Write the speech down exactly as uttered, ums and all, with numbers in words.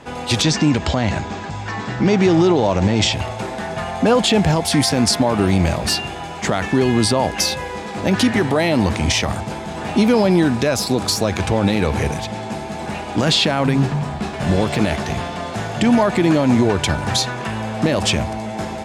You just need a plan. Maybe a little automation. MailChimp helps you send smarter emails, track real results, and keep your brand looking sharp, even when your desk looks like a tornado hit it. Less shouting, more connecting. Do marketing on your terms. MailChimp.